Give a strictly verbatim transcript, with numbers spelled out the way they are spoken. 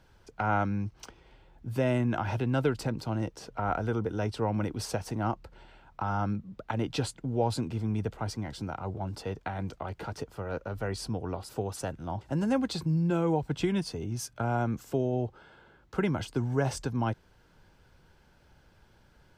Um, then I had another attempt on it uh, a little bit later on when it was setting up, um, and it just wasn't giving me the pricing action that I wanted, and I cut it for a, a very small loss, four cent loss. And then there were just no opportunities um, for pretty much the rest of my